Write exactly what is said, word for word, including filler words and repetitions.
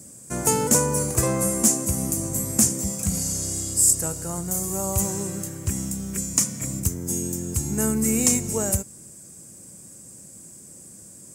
Stuck on the road, no need worry.